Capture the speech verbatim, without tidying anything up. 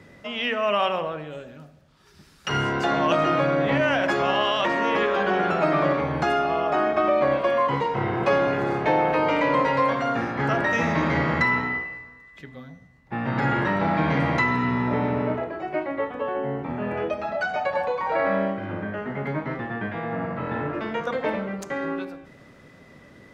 이야라라라야. 자기의 자기의 Keep going.